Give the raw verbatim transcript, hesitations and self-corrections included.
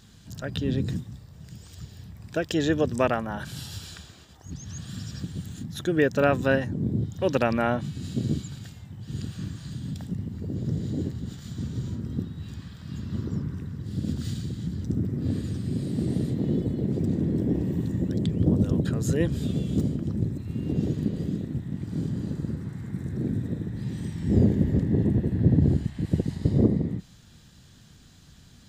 Taki, żyk, taki żywot barana. Skubie trawę od rana. Takie młode okazy.